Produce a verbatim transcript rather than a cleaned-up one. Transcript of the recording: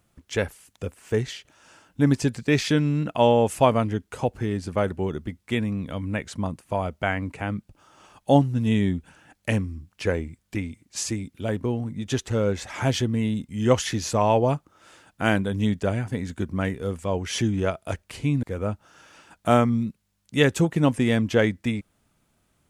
Jeff the Fish. Limited edition of five hundred copies available at the beginning of next month via Bandcamp on the new M J D C label. You just heard Hajime Yoshizawa and A New Day. I think he's a good mate of old Shuya Akina together. Um, yeah, talking of the M J D